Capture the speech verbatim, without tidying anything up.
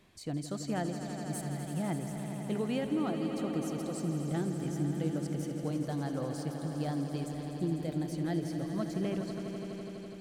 sociales y salariales. El gobierno ha dicho que si estos inmigrantes, entre los que se cuentan a los estudiantes internacionales y los mochileros,